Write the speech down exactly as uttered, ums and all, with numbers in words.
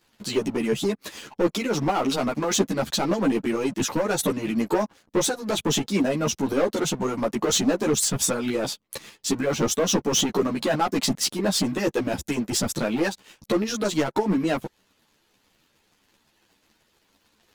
για την περιοχή, ο κύριος Μάρλς αναγνώρισε την αυξανόμενη επιρροή της χώρας στον Ειρηνικό, προσθέτοντας πως η Κίνα είναι ο σπουδαιότερος εμπορευματικός συνεταίρος της Αυστραλίας. Συμπλήρωσε ωστόσο πως η οικονομική ανάπτυξη της Κίνας συνδέεται με αυτήν της Αυστραλίας, τονίζοντας για ακόμη μία